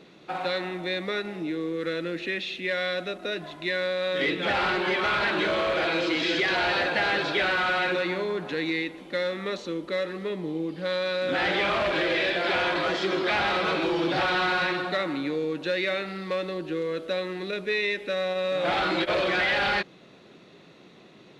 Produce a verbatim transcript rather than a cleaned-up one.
Tam vimanyuranushishyadattajñan nayo jayet kamasu karma mudhan nayo jayet kamasu karma mudhan kam yojayan manujotam labeta kam yojayan